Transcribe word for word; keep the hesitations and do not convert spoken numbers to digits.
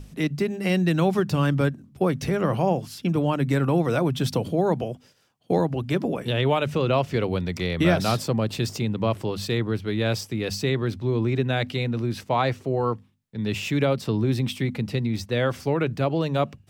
It didn't end in overtime, but, boy, Taylor Hall seemed to want to get it over. That was just a horrible, horrible giveaway. Yeah, he wanted Philadelphia to win the game. Yes. Uh, not so much his team, the Buffalo Sabres. But, yes, the uh, Sabres blew a lead in that game. They lose five four in this shootout, so the losing streak continues there. Florida doubling up